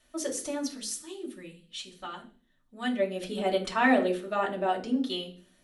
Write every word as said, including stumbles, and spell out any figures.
It stands for slavery, she thought, wondering if he had entirely forgotten about Dinky.